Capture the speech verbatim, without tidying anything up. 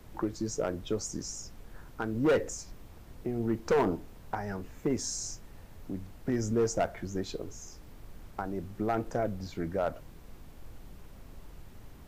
democracy and justice, and yet in return I am faced with baseless accusations and a blatant disregard